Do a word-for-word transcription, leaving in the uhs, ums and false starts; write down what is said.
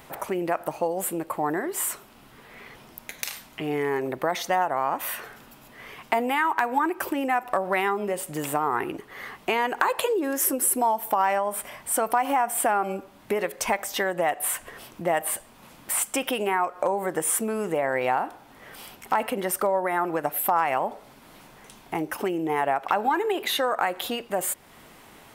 cleaned up the holes in the corners and brush that off. And now I want to clean up around this design. And I can use some small files. So if I have some bit of texture that's, that's sticking out over the smooth area, I can just go around with a file and clean that up. I want to make sure I keep this